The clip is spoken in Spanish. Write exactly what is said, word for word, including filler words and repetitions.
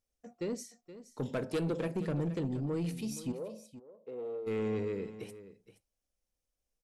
compartiendo prácticamente el mismo edificio, eh,